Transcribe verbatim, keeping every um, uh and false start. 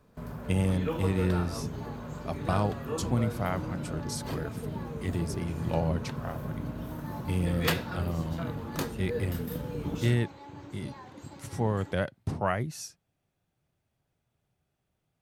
and it is about twenty-five hundred square feet. It is a large property, and um, it, and it, it for that price